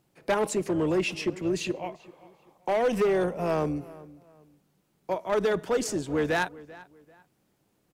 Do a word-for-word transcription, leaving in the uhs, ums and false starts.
bouncing from relationship to relationship. Are, are there um, are, are there places where that